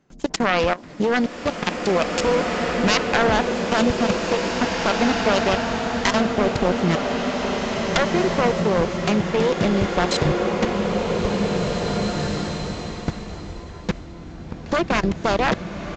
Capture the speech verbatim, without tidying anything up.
Tutorial, you will need to have to it to Mac O S ten point six point seven Basic and Pro Tools Now. Open Pro Tools and create a new session. Click on Setup